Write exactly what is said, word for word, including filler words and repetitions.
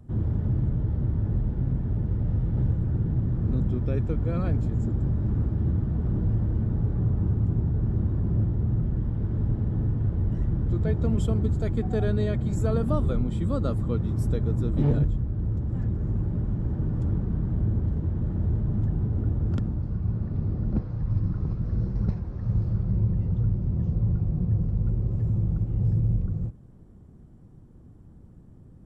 No tutaj to galancie, co ty? Tutaj to muszą być takie tereny jakieś zalewowe, musi woda wchodzić z tego co widać.